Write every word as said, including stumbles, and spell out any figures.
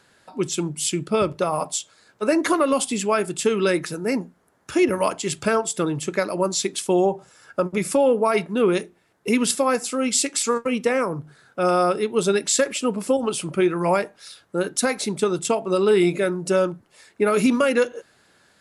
with some superb darts, and then kind of lost his way for two legs, and then Peter Wright just pounced on him, took out like one six four, and before Wade knew it, he was five three, six three down. Uh, it was an exceptional performance from Peter Wright that takes him to the top of the league, and um, you know, he made a